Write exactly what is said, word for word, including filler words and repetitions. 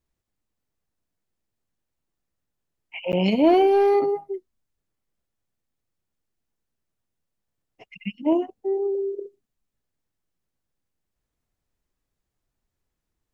へえ、へえ。